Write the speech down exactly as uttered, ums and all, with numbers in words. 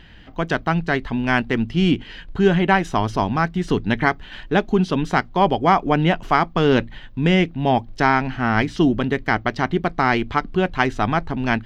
ก็จะตั้งใจทำงานเต็มที่เพื่อให้ได้สสมากที่สุดนะครับและคุณสมศักดิ์ก็บอกว่าวันนี้ฟ้าเปิดเมฆหมอกจางหายสู่บรรยากาศประชาธิปไตยพรรคเพื่อไทยสามารถทำงาน